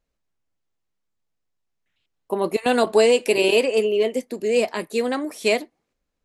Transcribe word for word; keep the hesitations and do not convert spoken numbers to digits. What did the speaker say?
Como que uno no puede creer el nivel de estupidez. Aquí una mujer